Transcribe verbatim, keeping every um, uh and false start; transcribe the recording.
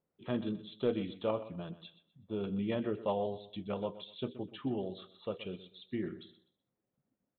Independent studies document the Neanderthals developed simple tools such as spears.